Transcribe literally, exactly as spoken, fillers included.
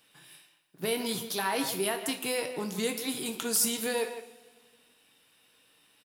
wenn ich gleichwertige und wirklich inklusive